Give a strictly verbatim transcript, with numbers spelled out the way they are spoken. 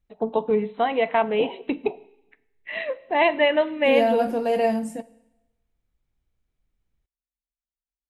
com um pouco de sangue e acabei perdendo Criando a medo. tolerância.